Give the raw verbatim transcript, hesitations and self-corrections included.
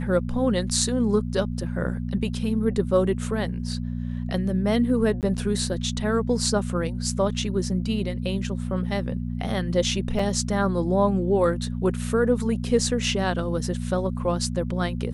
Her opponents soon looked up to her and became her devoted friends, and the men who had been through such terrible sufferings thought she was indeed an angel from heaven, and as she passed down the long wards would furtively kiss her shadow as it fell across their blankets.